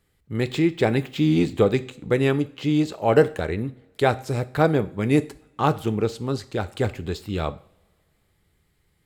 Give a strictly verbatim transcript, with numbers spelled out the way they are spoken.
مےٚ چھ چٮ۪نٕکۍ چیٖز, دۄدٕکۍ بَنیمٕتۍ چیٖز آرڈر کرٕنۍ، کیٛاہ ژٕ ہٮ۪ککھٕ مےٚ ونِتھ اَتھ زمرس منٛز کیٛاہ کیٛاہ چھ دٔستیاب۔